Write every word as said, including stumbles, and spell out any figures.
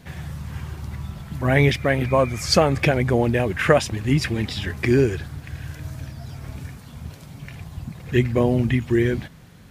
Brangish, brangish, ball. The sun's kind of going down, but trust me, these winches are good. Big bone, deep ribbed.